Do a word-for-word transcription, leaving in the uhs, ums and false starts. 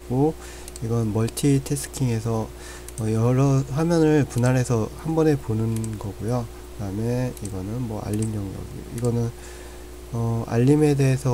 이건 멀티태스킹에서 여러 화면을 분할해서 한 번에 보는 거고요. 그 다음에 이거는 뭐 알림 영역, 이거는 어, 알림에 대해서